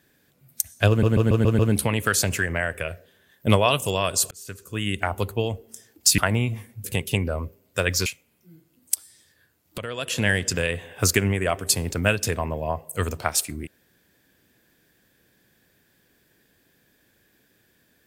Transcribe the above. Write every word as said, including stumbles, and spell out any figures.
I live in, live, in, live in twenty-first century America, and a lot of the law is specifically applicable to tiny, significant kingdom that exists. But our lectionary today has given me the opportunity to meditate on the law over the past few weeks.